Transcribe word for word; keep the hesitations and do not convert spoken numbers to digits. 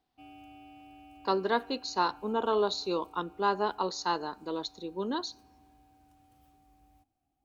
Caldrà fixar una relació amplada-alçada de les tribunes.